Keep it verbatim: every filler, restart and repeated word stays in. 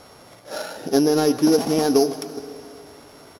And then I do a handle